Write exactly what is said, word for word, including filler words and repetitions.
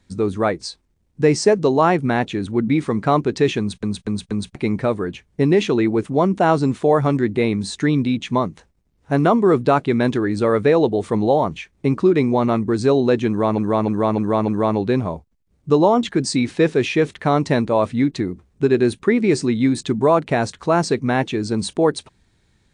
those rights. They said the live matches would be from competitions picking coverage, initially with one thousand four hundred games streamed each month. A number of documentaries are available from launch, including one on Brazil legend Ronald Ronald Ronald Ronald Ronaldinho. The launch could see FIFA shift content off YouTube that it has previously used to broadcast classic matches and sports